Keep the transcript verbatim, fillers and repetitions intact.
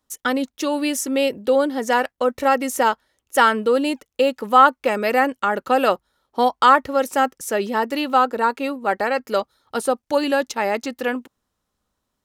आनी चोवीस मे दोन हजार अठरा दिसा चांदोलींत एक वाग कॅमेऱ्यान आडखलो हो आठ वर्सांत सह्याद्री वाग राखीव वाठारांतलो असो पयलो छायाचित्रण.